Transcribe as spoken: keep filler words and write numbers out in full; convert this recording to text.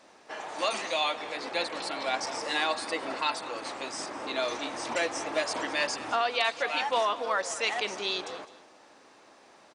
Loves your dog because he does wear sunglasses, and I also take him to hospitals because, you know, he spreads the best free medicine. Oh, yeah, for people who are sick indeed.